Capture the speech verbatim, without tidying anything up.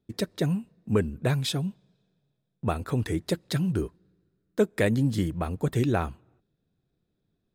chắc chắn mình đang sống. Bạn không thể chắc chắn được tất cả những gì bạn có thể làm.